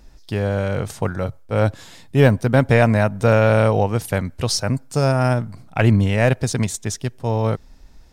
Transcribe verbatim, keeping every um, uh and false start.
forløpet. De venter B N P ned over fem prosent. Er de mer pessimistiske på